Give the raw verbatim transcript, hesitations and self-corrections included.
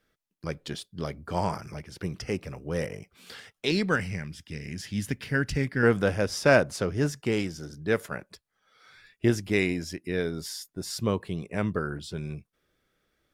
like just like gone, like it's being taken away. Abraham's gaze, he's the caretaker of the Hesed, so his gaze is different. His gaze is the smoking embers and